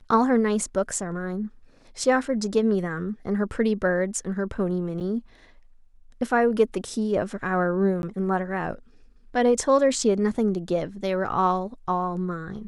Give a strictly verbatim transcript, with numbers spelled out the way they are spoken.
All her nice books are mine. She offered to give me them, and her pretty birds, and her pony Minnie, if I would get the key of our room and let her out. But I told her she had nothing to give. They were all, all mine.